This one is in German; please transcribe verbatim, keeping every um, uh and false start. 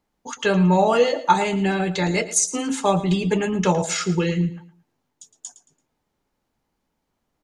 besuchte Mall eine der letzten verbliebenen Dorfschulen.